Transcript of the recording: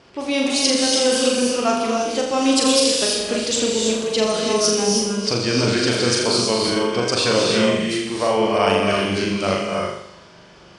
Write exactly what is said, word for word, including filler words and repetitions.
Powinien być natomiast drugim Polakiem i zapomnieć o wszystkich takich politycznych głównych podziałach między nami. Codzienne życie w ten sposób, aby to, co się robi, wpływało na innych ludzi, na, na